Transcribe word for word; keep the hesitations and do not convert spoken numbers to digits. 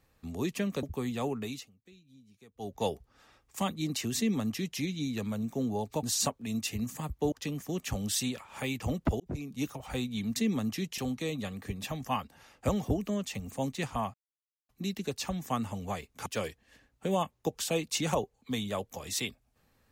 唔會將具有里程碑意義嘅報告，發現朝鮮民主主義人民共和國十年前發布政府從事系統普遍以及係嚴之民主重嘅人權侵犯，響好多情況之下呢啲嘅侵犯行為及罪。佢話局勢此後未有改善。